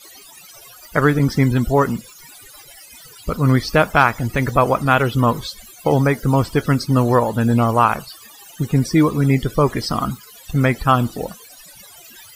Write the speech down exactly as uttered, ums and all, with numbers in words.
Everything seems important. But when we step back and think about what matters most, what will make the most difference in the world and in our lives, we can see what we need to focus on, to make time for.